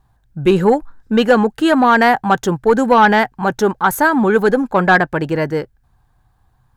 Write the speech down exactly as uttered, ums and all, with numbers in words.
பிஹு மிக முக்கியமான மற்றும் பொதுவான மற்றும் அசாம் முழுவதும் கொண்டாடப்படுகிறது.